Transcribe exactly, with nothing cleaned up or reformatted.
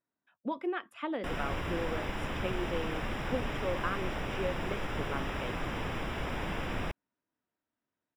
What can that tell us about Europe's changing cultural and geopolitical landscape?